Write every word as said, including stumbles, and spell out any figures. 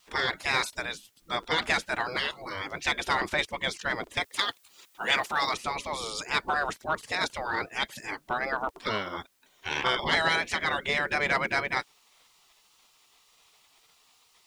podcast that is the podcasts that are not live. And check us out on Facebook, Instagram, and TikTok. Our handle for all the socials is at Burning River Sportscast, or on X at Burning River Pod. Uh, while you're at it, check out our gear, w w w dot